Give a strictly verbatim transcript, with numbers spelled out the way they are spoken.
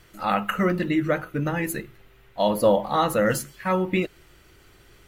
are currently recognized, although others have been